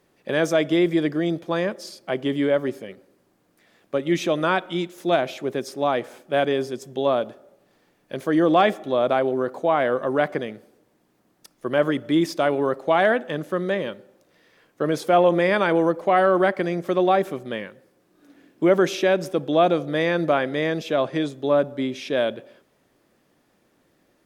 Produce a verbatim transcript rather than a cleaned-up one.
And as I gave you the green plants, I give you everything. But you shall not eat flesh with its life, that is, its blood. And for your lifeblood I will require a reckoning. From every beast I will require it, and from man. From his fellow man I will require a reckoning for the life of man. Whoever sheds the blood of man, by man shall his blood be shed.